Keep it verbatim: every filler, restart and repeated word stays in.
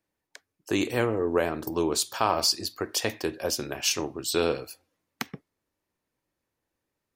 The area around Lewis Pass is protected as a national reserve.